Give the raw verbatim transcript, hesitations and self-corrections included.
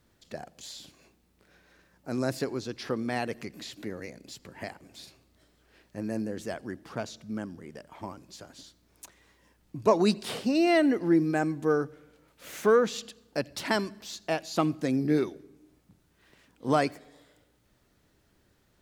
steps. Unless it was a traumatic experience, perhaps. And then there's that repressed memory that haunts us. But we can remember first attempts at something new. Like